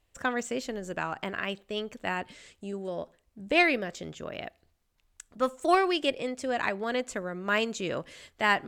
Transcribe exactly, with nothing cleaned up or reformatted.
this conversation is about, and I think that you will very much enjoy it. Before we get into it, I wanted to remind you that